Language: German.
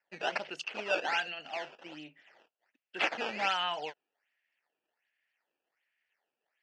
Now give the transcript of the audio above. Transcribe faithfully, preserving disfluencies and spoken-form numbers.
einfach das Keyword an und auch die, das Thema